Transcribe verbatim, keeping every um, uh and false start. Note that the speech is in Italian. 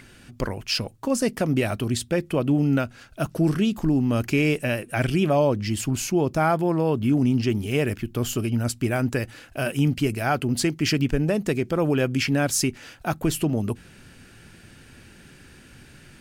approccio. Cosa è cambiato rispetto ad un uh, curriculum che uh, arriva oggi sul suo tavolo di un ingegnere piuttosto che di un aspirante uh, impiegato, un semplice dipendente che però vuole avvicinarsi a questo mondo?